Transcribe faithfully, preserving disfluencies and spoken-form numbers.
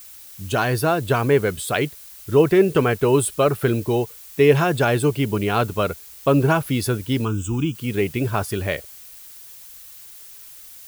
जायज़ा जामे website rotten tomatoes पर फ़िल्म को तेरह जायज़ों की बुनियाद पर पंद्रह फ़ीसद की मंजूरी की रेटिंग हासिल है।